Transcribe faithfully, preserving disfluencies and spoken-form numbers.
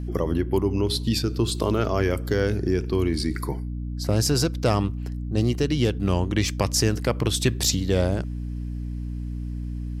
pravděpodobností se to stane a jaké je to riziko. Stále se zeptám, není tedy jedno, když pacientka prostě přijde